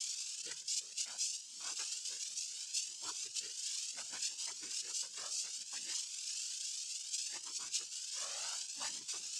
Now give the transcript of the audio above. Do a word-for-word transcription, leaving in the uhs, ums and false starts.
Это значит, маленьким